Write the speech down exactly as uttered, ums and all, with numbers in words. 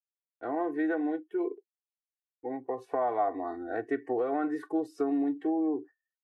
É uma vida muito. Como posso falar, mano? É tipo, é uma discussão muito